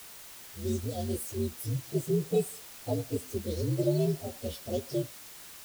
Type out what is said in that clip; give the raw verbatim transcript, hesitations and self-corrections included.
Wegen eines Suizidversuches kommt es zu Behinderungen auf der Strecke